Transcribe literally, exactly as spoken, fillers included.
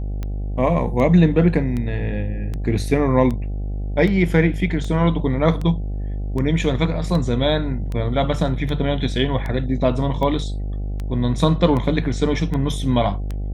اه، وقبل امبابي كان آه، كريستيانو رونالدو. اي فريق فيه كريستيانو رونالدو كنا ناخده ونمشي. وانا فاكر اصلا زمان كنا بنلعب مثلا فيفا تمانية وتسعين والحاجات دي بتاعت زمان خالص، كنا نسنتر ونخلي كريستيانو يشوط من نص الملعب.